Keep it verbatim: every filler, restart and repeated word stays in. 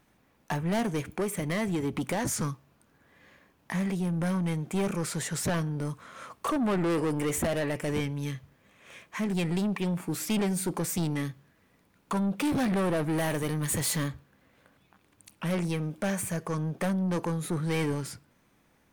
¿Hablar después a nadie de Picasso? Alguien va a un entierro sollozando. ¿Cómo luego ingresar a la academia? Alguien limpia un fusil en su cocina. ¿Con qué valor hablar del más allá? Alguien pasa contando con sus dedos.